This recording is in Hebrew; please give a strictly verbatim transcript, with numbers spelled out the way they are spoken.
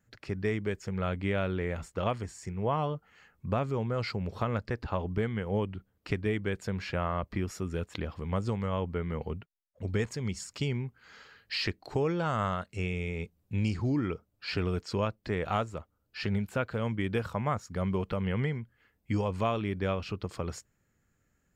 כדי בעצם להגיע להסדרה, וסינואר בא ואומר שהוא מוכן לתת הרבה מאוד כדי בעצם שהפירס הזה יצליח. ומה זה אומר הרבה מאוד? הוא בעצם הסכים שכל הניהול של רצועת עזה, שנמצא כיום בידי חמאס, גם באותם ימים, יועבר לידי הרשות הפלסטינית.